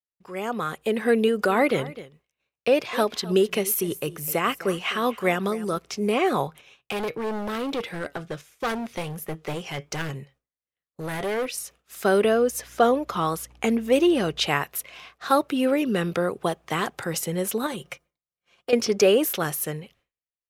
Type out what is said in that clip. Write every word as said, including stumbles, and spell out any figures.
Grandma in her new garden. It helped Mika see exactly how Grandma looked now, and it reminded her of the fun things that they had done. Letters, photos, phone calls, and video chats help you remember what that person is like. In today's lesson,